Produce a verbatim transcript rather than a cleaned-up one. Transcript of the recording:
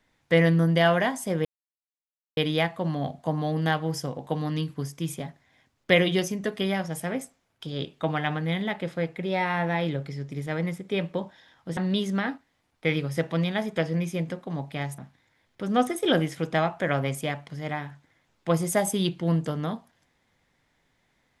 pero en donde ahora se ve- vería como, como un abuso o como una injusticia. Pero yo siento que ella, o sea, ¿sabes? Que como la manera en la que fue criada y lo que se utilizaba en ese tiempo, o sea, misma, te digo, se ponía en la situación y siento como que hasta, pues no sé si lo disfrutaba, pero decía, pues era, pues es así y punto, ¿no?